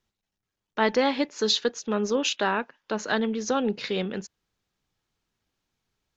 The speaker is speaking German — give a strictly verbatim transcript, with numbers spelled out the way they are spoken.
Bei der Hitze schwitzt man so stark, dass einem die Sonnencreme ins